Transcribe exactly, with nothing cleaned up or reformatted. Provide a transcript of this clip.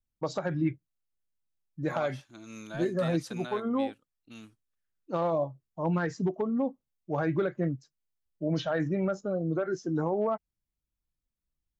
بصاحب ليه، دي اه حاجه. عشان عيلتي ده هيسيبوا سنها كله. كبير. مم. اه هم هيسيبوا كله وهيجوا لك انت، ومش عايزين مثلا المدرس اللي هو